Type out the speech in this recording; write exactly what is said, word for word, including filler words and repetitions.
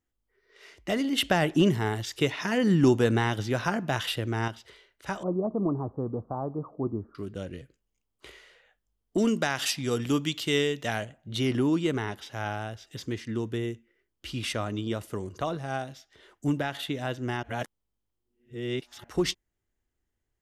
دلیلش بر این هست که هر لوب مغز یا هر بخش مغز فعالیت منحصر به فرد خودش رو داره. اون بخش یا لوبی که در جلوی مغز هست اسمش لوب پیشانی یا فرونتال هست. اون بخشی از مغز پشت